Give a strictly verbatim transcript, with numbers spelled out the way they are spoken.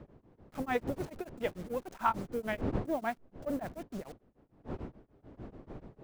ทำไมกูก็ใช้เครื่องเสียบกูก็ทำคือไงรู้ไหมคนแบบก๋วยเตี๋ยว